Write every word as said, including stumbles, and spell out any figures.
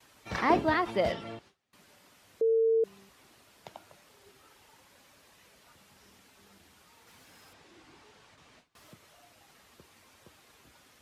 Eyeglasses.